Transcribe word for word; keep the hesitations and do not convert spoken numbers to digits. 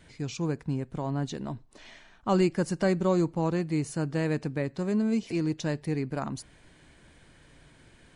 još uvek nije pronađeno. Ali kad se taj broj uporedi sa devet Beethovenovih ili četiri Brahms,